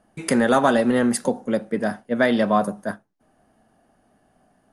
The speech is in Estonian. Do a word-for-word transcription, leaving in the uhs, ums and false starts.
Kõik enne lavale minemist kokku leppida ja välja vaadata.